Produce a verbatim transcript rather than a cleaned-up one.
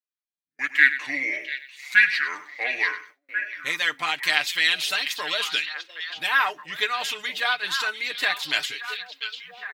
Wicked Cool. Feature alert. Hey there, podcast fans. Thanks for listening. Now, you can also reach out and send me a text message.